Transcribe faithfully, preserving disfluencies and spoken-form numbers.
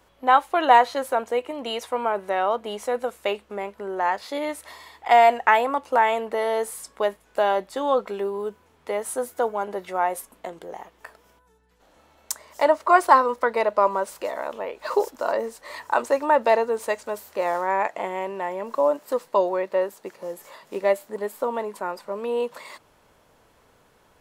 Now for lashes, I'm taking these from Ardell. These are the fake mink lashes, and I am applying this with the duo glue. This is the one that dries in black. And of course, I haven't forget about mascara. Like, who does? I'm taking my Better Than Sex mascara, and I am going to forward this because you guys did it so many times from me.